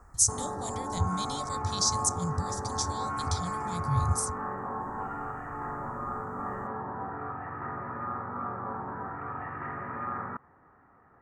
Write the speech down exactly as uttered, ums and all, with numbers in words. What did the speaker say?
It's no wonder that many of our patients on birth control encounter migraines.